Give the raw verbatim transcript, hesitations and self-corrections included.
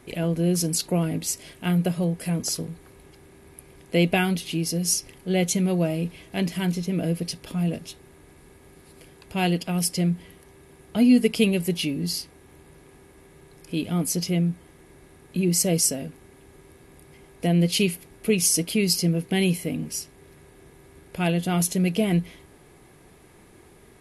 the elders and scribes, and the whole council. They bound Jesus, led him away, and handed him over to Pilate. Pilate asked him, "Are you the king of the Jews?" He answered him, "You say so." Then the chief priests accused him of many things. Pilate asked him again,